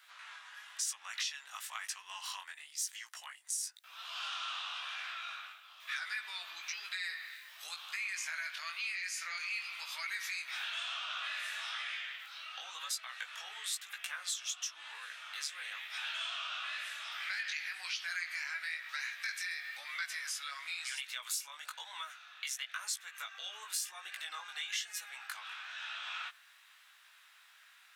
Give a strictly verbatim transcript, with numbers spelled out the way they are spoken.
Selection of Ayatollah Khamenei's viewpoints. همه با وجود غده سرطانی اسرائیل مخالفیم. All of us are opposed to the cancerous tumor Israel. وجه مشترک همه وحدت امت اسلامی. Unity of Islamic Ummah is the aspect that all Islamic denominations have in common.